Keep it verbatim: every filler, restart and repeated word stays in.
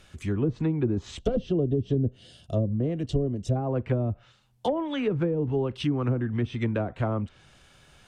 If you're listening to this special edition of Mandatory Metallica, only available at Q one hundred Michigan dot com.